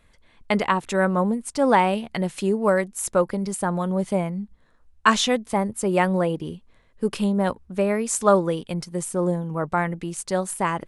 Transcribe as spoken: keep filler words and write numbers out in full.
and after a moment's delay and a few words spoken to someone within, ushered thence a young lady, who came out very slowly into the saloon where Barnaby still sat